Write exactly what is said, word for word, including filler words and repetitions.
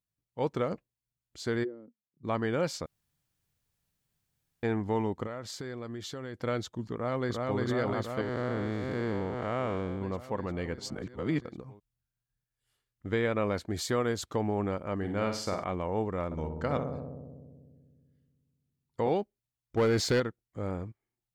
Otra sería la amenaza. Involucrarse en las misiones transculturales podría de una forma negativa, ¿no? Vean a las misiones como una amenaza a la obra local. O puede ser uh,